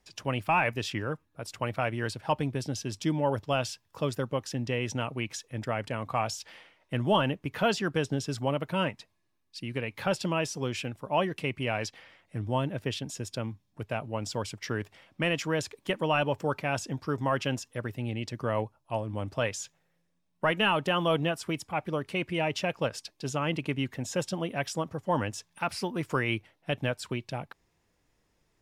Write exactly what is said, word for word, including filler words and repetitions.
to twenty-five this year. That's twenty-five years of helping businesses do more with less, close their books in days, not weeks, and drive down costs. And one, because your business is one of a kind. So you get a customized solution for all your K P Is in one efficient system with that one source of truth. Manage risk, get reliable forecasts, improve margins, everything you need to grow all in one place. Right now, download NetSuite's popular K P I checklist, designed to give you consistently excellent performance, absolutely free at netsuite dot com.